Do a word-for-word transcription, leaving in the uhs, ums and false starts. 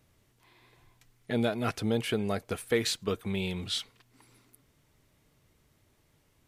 And that not to mention like the Facebook memes.